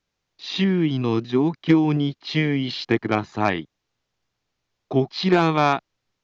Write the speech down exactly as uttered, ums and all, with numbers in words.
周囲の状況に注意してください。こちらは